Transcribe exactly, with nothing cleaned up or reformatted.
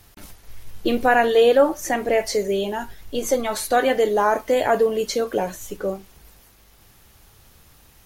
In parallelo, sempre a Cesena, insegnò storia dell'arte ad un liceo classico.